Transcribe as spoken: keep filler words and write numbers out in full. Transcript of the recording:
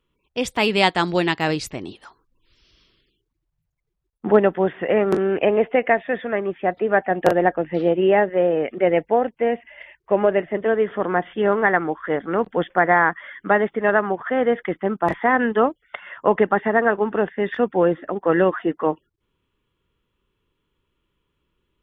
esta idea tan buena que habéis tenido? Bueno, pues en, en este caso es una iniciativa tanto de la Consellería de, de Deportes como del Centro de Información a la Mujer, ¿no? Pues para va destinado a mujeres que estén pasando o que pasaran algún proceso pues oncológico.